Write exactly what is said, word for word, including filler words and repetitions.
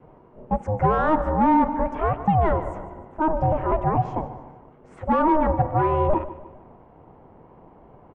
It's God's way of protecting us from dehydration, swelling of the brain,